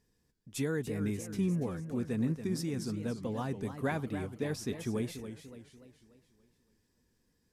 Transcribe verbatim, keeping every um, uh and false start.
Jared and his team worked with an enthusiasm that belied the gravity of their situation.